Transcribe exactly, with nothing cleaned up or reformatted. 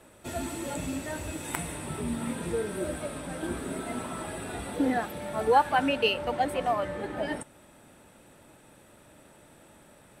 Magwapa mi di, tugang sinood.